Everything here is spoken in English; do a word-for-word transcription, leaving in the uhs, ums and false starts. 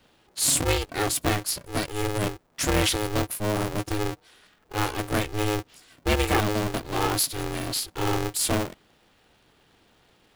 sweet aspects that you would traditionally look for within uh, a great meme maybe got a little bit lost in this. Um, so